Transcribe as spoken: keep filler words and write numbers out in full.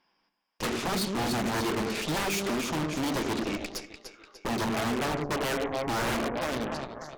Der Fußboden wurde in vier Stufen niedergelegt und im Eingangsbereich neu erteilt.